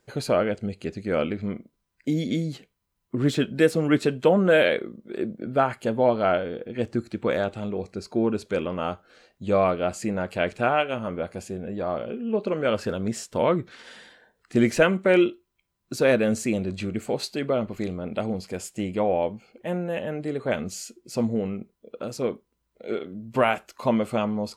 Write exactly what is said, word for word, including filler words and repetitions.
regissör rätt mycket tycker jag. Liksom, i, i Richard, det som Richard Donner verkar vara rätt duktig på är att han låter skådespelarna göra sina karaktärer. Han verkar sin, göra, låter dem göra sina misstag. Till exempel så är det en scen där Jodie Foster i början på filmen där hon ska stiga av en, en diligens som hon, alltså Brat kommer fram och